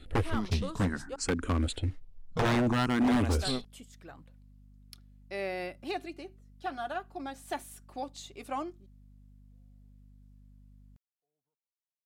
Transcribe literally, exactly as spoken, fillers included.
Perfectly clear, said Coniston. I'm glad I know this. Tyskland. Eh, helt riktigt. Kanada kommer Sasquatch ifrån.